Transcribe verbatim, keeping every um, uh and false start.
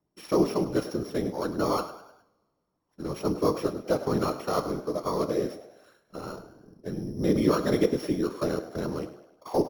social distancing or not. You know, some folks are definitely not traveling for the holidays, uh, and maybe you aren't going to get to see your family. Hopefully